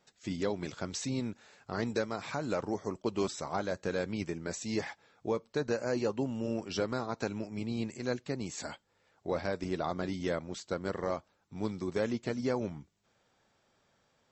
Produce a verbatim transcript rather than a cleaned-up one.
في يوم الخمسين عندما حل الروح القدس على تلاميذ المسيح وابتدأ يضم جماعة المؤمنين إلى الكنيسة، وهذه العملية مستمرة منذ ذلك اليوم.